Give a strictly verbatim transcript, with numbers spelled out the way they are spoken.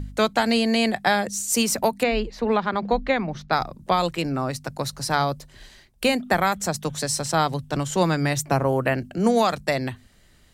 Tota niin, niin äh, siis okei, sullahan on kokemusta palkinnoista, koska sä oot kenttäratsastuksessa saavuttanut Suomen mestaruuden nuorten